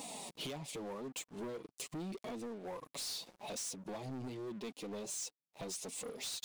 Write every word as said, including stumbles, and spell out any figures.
He afterwards wrote three other works, as sublimely ridiculous as the first.